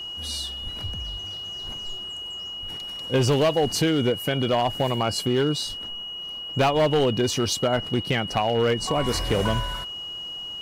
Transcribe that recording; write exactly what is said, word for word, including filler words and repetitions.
is a level two that fended off one of my spheres. That level of disrespect we can't tolerate, so I just killed him.